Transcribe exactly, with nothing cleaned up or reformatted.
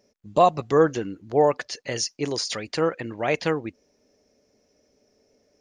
Bob Burden worked as illustrator and writer with